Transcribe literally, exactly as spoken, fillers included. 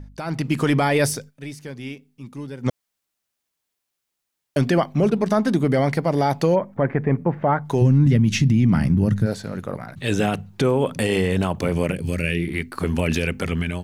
tanti piccoli bias rischiano di includere. È un tema molto importante di cui abbiamo anche parlato qualche tempo fa con gli amici di Mindwork, se non ricordo male. Esatto, e no, poi vorrei, vorrei coinvolgere perlomeno